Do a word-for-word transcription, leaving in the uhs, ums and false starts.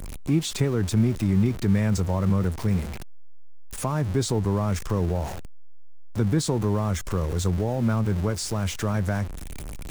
each tailored to meet the unique demands of automotive cleaning. five Bissell Garage Pro Wall. The Bissell Garage Pro is a wall-mounted wet-slash-dry vac